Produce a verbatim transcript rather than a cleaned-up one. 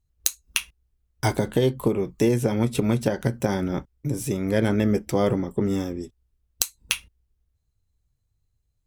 Akakaikuru teezamu kimwe kya kataano nizingana n'emitwaro makumi abiri.